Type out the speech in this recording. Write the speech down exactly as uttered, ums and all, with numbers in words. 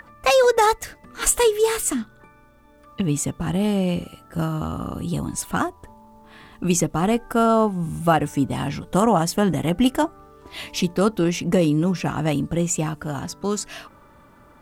Te-ai udat, asta-i viața. Vi se pare că e un sfat? Vi se pare că v-ar fi de ajutor o astfel de replică? Și totuși Găinușa avea impresia că a spus: